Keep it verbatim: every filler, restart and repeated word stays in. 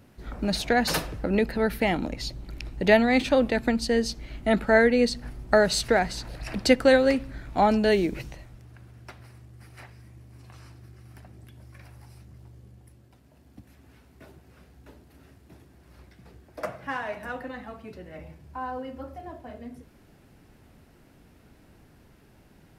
on the stress of nuclear families. The generational differences and priorities are a stress, particularly on the youth. Hi, how can I help you today? Uh, we booked an appointment.